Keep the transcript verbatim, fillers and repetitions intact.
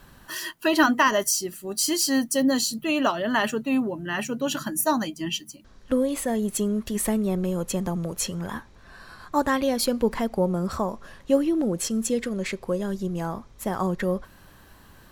非常大的起伏，其实真的是对于老人来说，对于我们来说都是很丧的一件事情。路易莎已经第三年没有见到母亲了。澳大利亚宣布开国门后，由于母亲接种的是国药疫苗，在澳洲